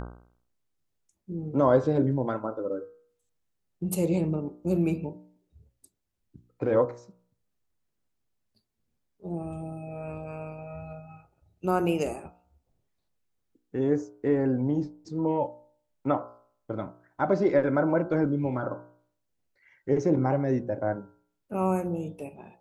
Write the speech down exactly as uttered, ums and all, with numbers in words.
Mm, No, ese es el mismo marmante, ¿verdad? ¿En serio es el, mam- el mismo? Creo que sí. Ah, no, ni idea. Es el mismo. No, perdón. Ah, pues sí, el mar muerto es el mismo mar. Es el mar Mediterráneo. No, el Mediterráneo.